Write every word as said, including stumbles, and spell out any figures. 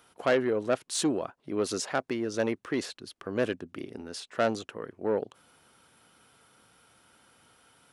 Kwairyō left Tsuwa, he was as happy as any priest is permitted to be in this transitory world.